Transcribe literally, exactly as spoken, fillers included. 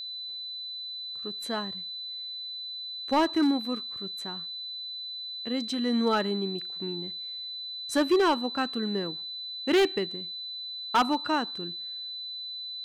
Cruțare. Poate mă vor cruța. Regele nu are nimic cu mine. Să vină avocatul meu. Repede! Avocatul!